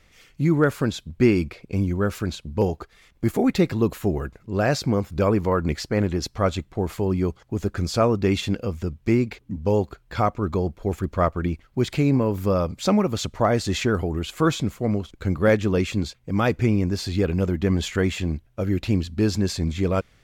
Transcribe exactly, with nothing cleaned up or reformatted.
You referenced big and you referenced bulk. Before we take a look forward, last month Dolly Varden expanded its project portfolio with a consolidation of the big bulk copper gold porphyry property, which came of uh, somewhat of a surprise to shareholders. First and foremost, congratulations. In my opinion, this is yet another demonstration of your team's business and geological.